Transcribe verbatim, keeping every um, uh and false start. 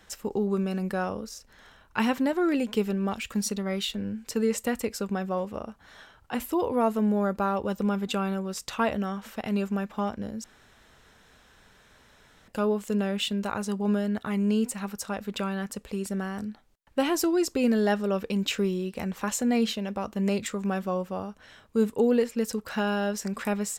for all women and girls. I have never really given much consideration to the aesthetics of my vulva. I thought rather more about whether my vagina was tight enough for any of my partners. Go of the notion that as a woman, I need to have a tight vagina to please a man. There has always been a level of intrigue and fascination about the nature of my vulva, with all its little curves and crevices.